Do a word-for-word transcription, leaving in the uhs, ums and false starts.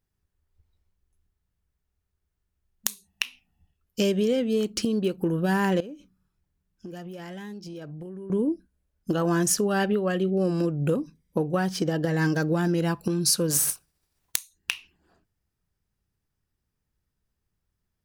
Ebire byetimbye ku lubaale nga bya langi ya bbululu nga wansi waabyo waliwo omuddo ogwa kiragala nga gwamera ku nsozi.